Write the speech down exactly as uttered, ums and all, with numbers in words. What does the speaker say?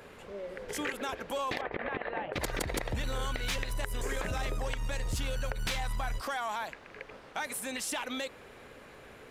Shooters not the ball, watch the nightlight. Nigga, I'm the illest, that's in real life. Boy, you better chill, don't get gassed by the crowd hype. I can send a shot to make